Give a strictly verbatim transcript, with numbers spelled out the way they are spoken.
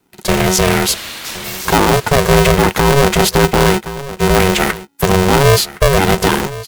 To listeners, call quick winter dot com or just stop by. Ranger, for the ones who get it done.